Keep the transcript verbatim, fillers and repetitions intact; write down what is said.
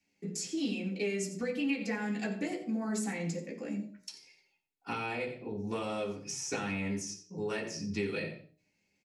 The team is breaking it down a bit more scientifically. I love science. Let's do it.